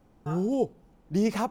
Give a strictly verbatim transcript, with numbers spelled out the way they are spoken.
โอ้ดีครับ